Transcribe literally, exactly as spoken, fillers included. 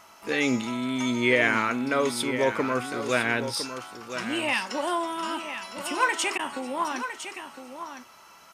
thing. Yeah, no Super Bowl yeah, commercials, no lads. Super Bowl commercials, lads. Yeah, well, uh, yeah, well, if you want to check out who won, check out who won.